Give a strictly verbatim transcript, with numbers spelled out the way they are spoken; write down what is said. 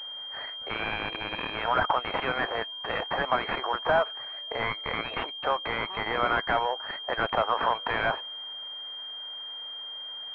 y en unas condiciones de, de extrema dificultad, eh, que insisto que, que llevan a cabo en nuestras dos fronteras.